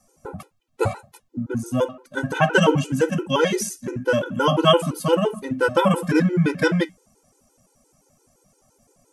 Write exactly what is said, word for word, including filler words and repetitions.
بالظبط، انت حتى لو مش مذاكر كويس انت لو بتعرف تتصرف انت تعرف تلم كم